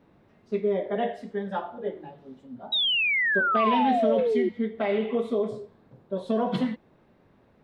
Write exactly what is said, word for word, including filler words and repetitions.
Correct sequence आपको देखना है क्वेश्चन का। तो पहले में सौरभ सीट, फिर पहले को सोर्स। तो सौरभ सीट